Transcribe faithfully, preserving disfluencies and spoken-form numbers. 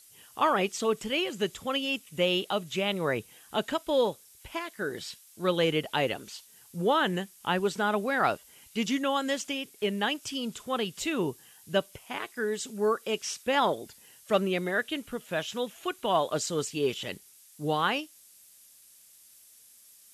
All right, so today is the twenty-eighth day of January. A couple Packers-related items. One I was not aware of. Did you know on this date in nineteen twenty-two, the Packers were expelled from the American Professional Football Association? Why?